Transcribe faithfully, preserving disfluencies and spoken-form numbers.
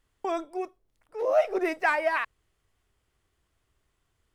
มึงกูกูกูดีใจอ่ะ